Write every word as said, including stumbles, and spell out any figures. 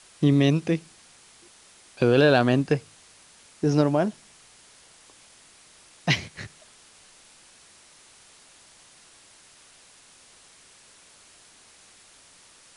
Mi mente. Me duele la mente. ¿Es normal?